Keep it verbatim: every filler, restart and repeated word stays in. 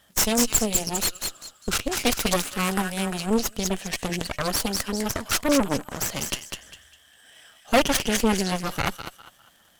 Beziehung zu Jesus und schließlich zu der Frage, wie ein gesundes Bibelverständnis aussehen kann, das auch Veränderung aushält. Heute schließen wir diese Woche ab